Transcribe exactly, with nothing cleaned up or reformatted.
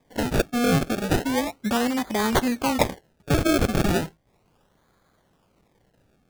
Va a una franja entonces.